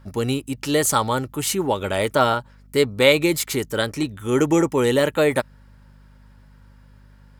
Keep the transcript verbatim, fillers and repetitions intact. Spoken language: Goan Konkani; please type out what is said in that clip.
कंपनी इतलें सामान कशी वगडायता तें बॅगेज क्षेत्रांतली गडबड पळयल्यार कळटा.